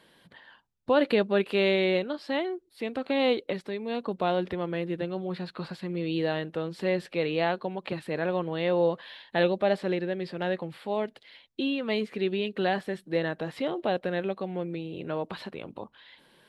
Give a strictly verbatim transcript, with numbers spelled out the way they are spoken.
¿Por qué? Porque, no sé, siento que estoy muy ocupado últimamente y tengo muchas cosas en mi vida, entonces quería como que hacer algo nuevo, algo para salir de mi zona de confort y me inscribí en clases de natación para tenerlo como mi nuevo pasatiempo.